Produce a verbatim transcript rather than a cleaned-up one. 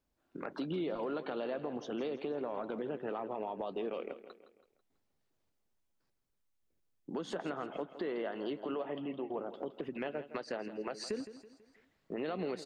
ما تيجي اقول لك على لعبة مسلية كده، لو عجبتك نلعبها مع بعض، ايه رأيك؟ بص احنا هنحط يعني ايه، كل واحد ليه دور، هتحط في دماغك مثلا ممثل، نلعب